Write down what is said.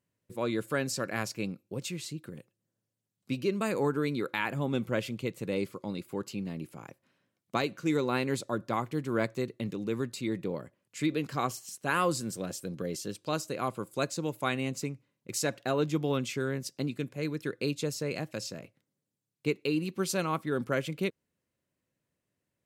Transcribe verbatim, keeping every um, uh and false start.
If all your friends start asking, what's your secret? Begin by ordering your at-home impression kit today for only fourteen ninety-five. Bite Clear aligners are doctor-directed and delivered to your door. Treatment costs thousands less than braces, plus they offer flexible financing, accept eligible insurance, and you can pay with your H S A F S A. Get eighty percent off your impression kit